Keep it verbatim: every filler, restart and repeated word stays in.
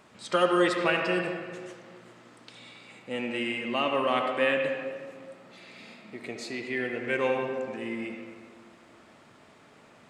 Strawberries planted in the lava rock bed. You can see here in the middle the